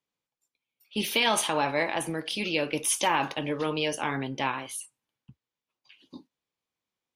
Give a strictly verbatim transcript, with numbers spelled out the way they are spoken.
He fails, however, as Mercutio gets stabbed under Romeo's arm and dies.